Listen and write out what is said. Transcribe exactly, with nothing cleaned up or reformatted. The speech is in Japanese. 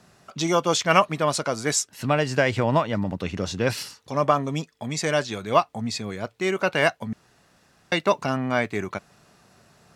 事業投資家の三戸正和です。スマレジ代表の山本博です。この番組お店ラジオでは、お店をやっている方やお店と考えている方